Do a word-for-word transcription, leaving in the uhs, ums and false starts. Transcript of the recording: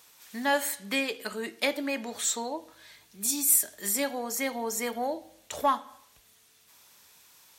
neuf D rue Edmé Boursault, dix, zéro zéro zéro, Troyes